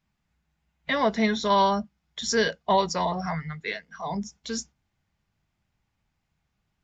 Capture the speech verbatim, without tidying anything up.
因为我听说就是欧洲他们那边好像就是